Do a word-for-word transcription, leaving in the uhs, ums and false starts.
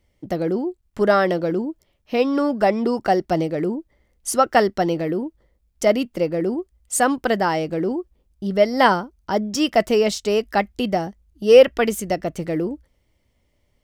ವೇದಾಂತಗಳು, ಪುರಾಣಗಳು, ಹೆಣ್ಣು-ಗಂಡು ಕಲ್ಪನೆಗಳು, ಸ್ವಕಲ್ಪನೆಗಳು, ಚರಿತ್ರೆಗಳು, ಸಂಪ್ರದಾಯಗಳು ಇವೆಲ್ಲಾ ಅಜ್ಜಿ ಕಥೆಯಷ್ಟೇ ಕಟ್ಟಿದ, ಏರ್ಪಡಿಸಿದ ಕಥೆಗಳು.